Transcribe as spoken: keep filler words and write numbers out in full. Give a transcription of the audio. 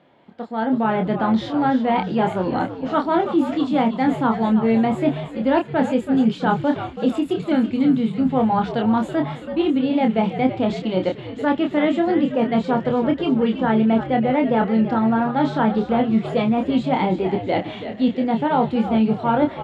yapdıqları barədə danışırlar və yazırlar. Uşaqların fiziki cəhətdən sağlam böyüməsi, idrak prosesinin inkişafı, estetik zövqünün düzgün formalaşdırılması bir-biri ilə vəhdət təşkil edir. Zakir Fərəcovun diqqətinə çatdırıldı ki, bu ilk ali məktəblərə qəbul imtahanlarında şagirdlər yüksək nəticə əldə ediblər. yeddi nəfər altı yüzdən yuxarı